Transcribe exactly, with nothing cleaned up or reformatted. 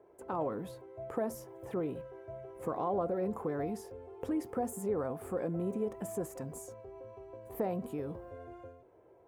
hours, press three. For all other inquiries, please press zero for immediate assistance. Thank you.